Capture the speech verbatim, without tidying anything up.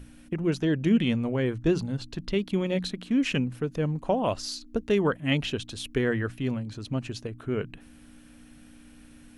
It was their duty in the way of business to take you in execution for them costs, but they were anxious to spare your feelings as much as they could.